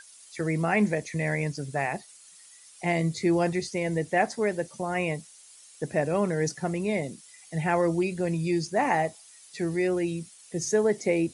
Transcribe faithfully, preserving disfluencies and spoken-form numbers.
to remind veterinarians of that, and to understand that that's where the client, the pet owner, is coming in. And how are we going to use that to really facilitate